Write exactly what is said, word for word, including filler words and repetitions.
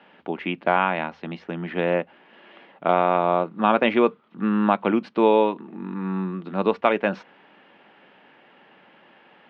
počíta. Ja si myslím, že uh, máme ten život um, ako ľudstvo, um, sme dostali ten